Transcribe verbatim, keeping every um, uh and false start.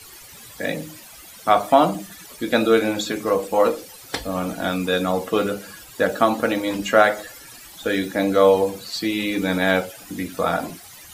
Okay, have fun. You can do it in a circle of fourth. So, and then I'll put the accompaniment track so you can go C, then F, B flat.